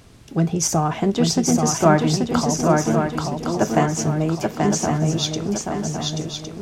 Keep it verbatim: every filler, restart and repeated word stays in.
When he saw Henderson in his garden, he called the fence and made the fence and